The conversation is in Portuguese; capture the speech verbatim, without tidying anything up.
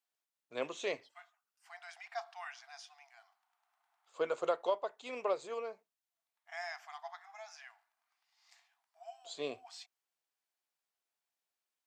Lembro sim. Foi em dois mil e quatorze, né, se não me engano. Foi na, foi na Copa aqui no Brasil, né? É, foi na Copa aqui no Brasil. O, sim. O,